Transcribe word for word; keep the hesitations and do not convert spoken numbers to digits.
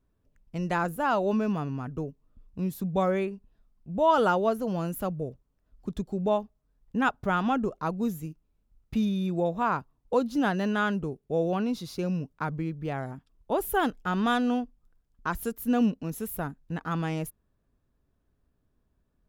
Ndadze a wɔmemamema do, nsubɔre, bɔɔl a wɔdze wɔn nsa bɔ, kutukubɔ, na prama do agodzi pii wɔ hɔ a ogyina ne nan do wɔ wɔn nhyehyɛe mu aber biara. Osian aman no asetena mu nsesa na amanyɛ